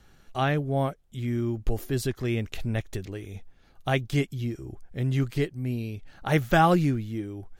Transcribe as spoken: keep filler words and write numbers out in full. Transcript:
I want you both physically and connectedly. I get you, and you get me. I value you,